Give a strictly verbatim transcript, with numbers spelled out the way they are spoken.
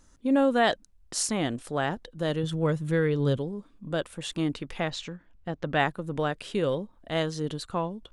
You know that sand flat that is worth very little, but for scanty pasture, at the back of the Black Hill, as it is called?